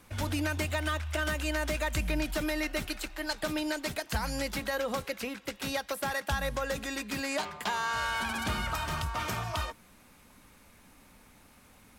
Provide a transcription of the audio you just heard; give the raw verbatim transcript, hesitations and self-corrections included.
पुदीना देगा नाका नागिना देगा चिकनी चमेली देखी चिकना कमीना देगा चांदनी चिडर होके चीट किया तो सारे तारे बोले गिली गिली अक्खा।